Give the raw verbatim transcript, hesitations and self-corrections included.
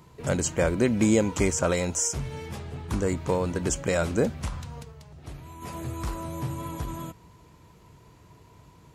Display ஆகுது. DMK's alliance இந்த இப்போ வந்து டிஸ்பிளே ஆகுது.